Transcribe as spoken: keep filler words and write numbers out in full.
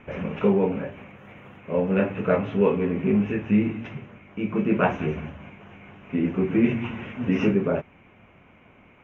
Mergo wong nek wong nek tukang suwuk ngene iki mesti diikuti pasien. Diikuti diikuti pasien.